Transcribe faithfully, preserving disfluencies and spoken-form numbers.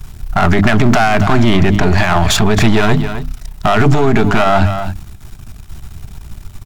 À, Việt Nam chúng ta có gì để tự hào so với thế giới? À, rất vui được uh,